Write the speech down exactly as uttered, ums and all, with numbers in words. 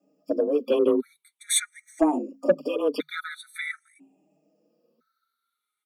for the weekend or do something fun. Cook dinner together as a family.